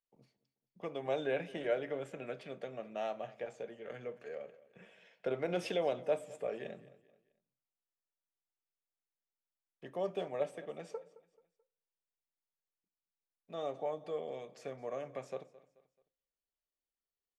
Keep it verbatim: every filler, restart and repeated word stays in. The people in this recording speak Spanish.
Cuando me da alergia y algo ves en la noche no tengo nada más que hacer y creo que es lo peor. Pero al menos si lo aguantaste, está bien. ¿Y cómo te demoraste con eso? No, ¿cuánto se demoró en pasar?